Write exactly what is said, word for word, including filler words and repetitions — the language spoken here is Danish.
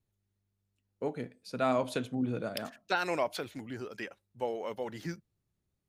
Okay, så der er opsalgsmuligheder der, ja. Der er nogle opsalgsmuligheder der, hvor, hvor de hed